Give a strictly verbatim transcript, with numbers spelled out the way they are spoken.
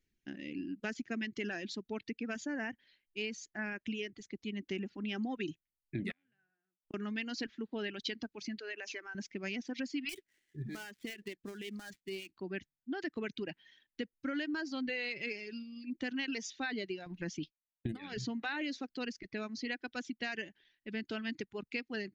el, básicamente la, el soporte que vas a dar es a clientes que tienen telefonía móvil. Ya. Por lo menos el flujo del ochenta por ciento de las llamadas que vayas a recibir uh-huh. va a ser de problemas de cobertura, no de cobertura, de problemas donde el internet les falla, digámoslo así. ¿no? Uh-huh. Son varios factores que te vamos a ir a capacitar eventualmente por qué pueden